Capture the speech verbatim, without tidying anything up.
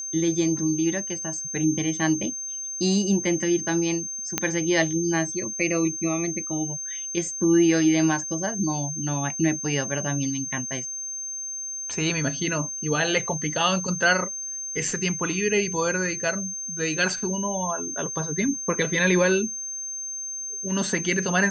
leyendo un libro que está súper interesante y intento ir también súper seguido al gimnasio, pero últimamente como estudio y demás cosas, no, no, no he podido, pero también me encanta eso. Sí, me imagino. Igual es complicado encontrar ese tiempo libre y poder dedicar, dedicarse uno al- a, los pasatiempos, porque al final igual uno se quiere tomar